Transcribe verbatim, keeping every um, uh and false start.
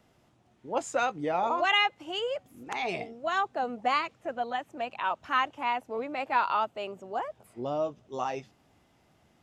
What's up, y'all? What up, peeps? Man. Welcome back to the Let's Make Out podcast, where we make out all things what? Love, life,